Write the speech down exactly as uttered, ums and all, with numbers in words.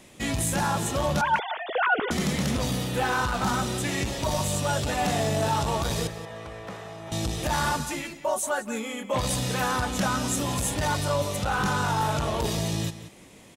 Sa znova dávam ti posledné ahoj. Dám ti posledný bod, kráčam so sňatou tvárou.